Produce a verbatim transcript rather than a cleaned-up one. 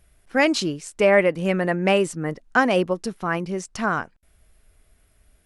Frenchie stared at him in amazement, unable to find his tongue.